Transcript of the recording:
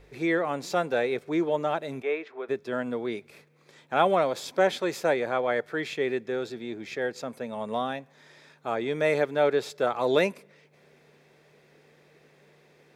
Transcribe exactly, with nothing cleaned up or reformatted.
here on Sunday if we will not engage with it during the week. And I want to especially tell you how I appreciated those of you who shared something online. Uh, you may have noticed uh, a link